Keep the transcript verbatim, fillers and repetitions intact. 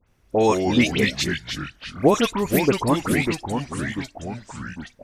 or leakage. Waterproofing the concrete.